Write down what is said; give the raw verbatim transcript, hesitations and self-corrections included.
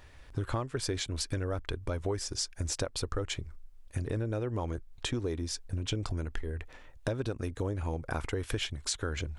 Their conversation was interrupted by voices and steps approaching, and in another moment two ladies and a gentleman appeared, evidently going home after a fishing excursion.